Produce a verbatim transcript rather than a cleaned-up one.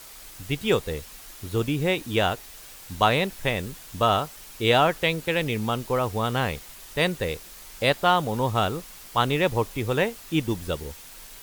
দ্বিতীয়তে, যদিহে ইয়াক বায়েণ্ট ফেন বা এয়াৰ টেংকেৰে নিৰ্মাণ কৰা হোৱা নাই, তেন্তে এটা মনোহাল পানীৰে ভৰ্তি হ'লে ই ডুব যাব।